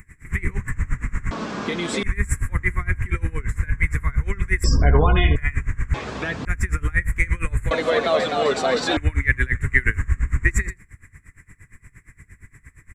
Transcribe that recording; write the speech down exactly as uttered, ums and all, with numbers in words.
view. Can you see this? forty-five kilovolts. That means if I hold this at one end and that touches a live cable of forty-five thousand volts, I still won't get electrocuted. This is